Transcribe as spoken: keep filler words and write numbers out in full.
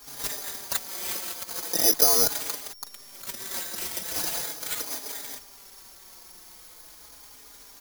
Daggone it.